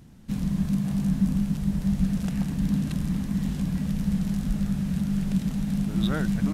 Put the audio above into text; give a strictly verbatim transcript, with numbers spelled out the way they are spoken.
Dessert.